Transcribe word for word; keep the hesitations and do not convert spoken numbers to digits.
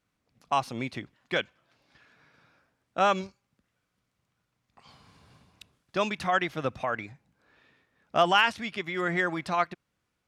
Awesome, me too. Good. Um, don't be tardy for the party. Uh, last week, if you were here, we talked